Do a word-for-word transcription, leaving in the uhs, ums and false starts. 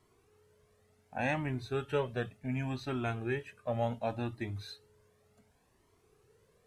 I am in search of that universal language, among other things.